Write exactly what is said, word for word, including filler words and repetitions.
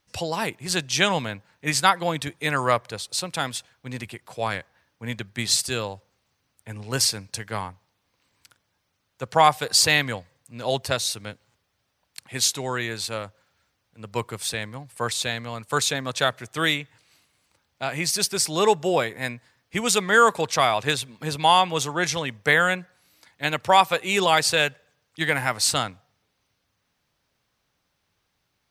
polite. He's a gentleman, and he's not going to interrupt us. Sometimes we need to get quiet. We need to be still and listen to God. The prophet Samuel in the Old Testament, his story is uh, in the book of Samuel, First Samuel. In First Samuel chapter three, uh, he's just this little boy, and he was a miracle child. His, his mom was originally barren, and the prophet Eli said, "You're going to have a son."